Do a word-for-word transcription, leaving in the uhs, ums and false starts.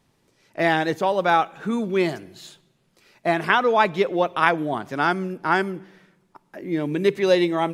And it's all about who wins and how do I get what I want. And I'm, I'm you know, manipulating or I'm